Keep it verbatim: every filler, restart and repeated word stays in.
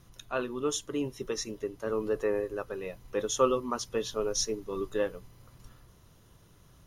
Algunos príncipes intentaron detener la pelea, pero solo más personas se involucraron.